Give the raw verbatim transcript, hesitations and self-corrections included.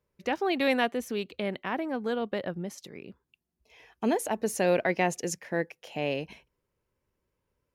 Definitely doing that this week and adding a little bit of mystery. On this episode, our guest is Kirk Kay.